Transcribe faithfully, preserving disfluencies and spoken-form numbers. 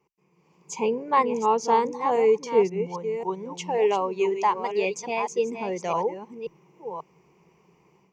請問我想去屯門管翠路要搭乜嘢車先去到